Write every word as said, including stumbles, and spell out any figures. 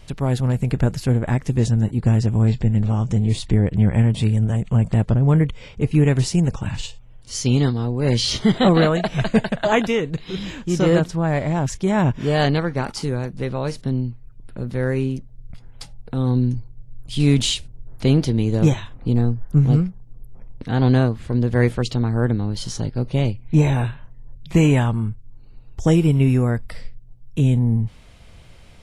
surprised when I think about the sort of activism that you guys have always been involved in, your spirit and your energy and that, like that. But I wondered if you had ever seen The Clash. Seen them, I wish. Oh, really? I did. You so did? That's why I asked. Yeah. Yeah, I never got to. I, they've always been a very um, huge thing to me, though. Yeah. You know, mm-hmm. like, I don't know. From the very first time I heard them, I was just like, okay. Yeah. They um, played in New York in